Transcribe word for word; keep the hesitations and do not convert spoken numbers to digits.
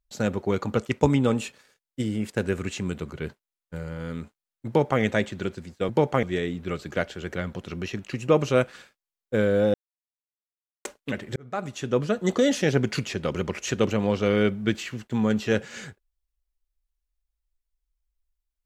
Snowbokułę kompletnie pominąć i wtedy wrócimy do gry. Bo pamiętajcie, drodzy widzowie, bo pamiętajcie i drodzy gracze, że grałem po to, żeby się czuć dobrze. Znaczy, żeby bawić się dobrze, niekoniecznie, żeby czuć się dobrze, bo czuć się dobrze może być w tym momencie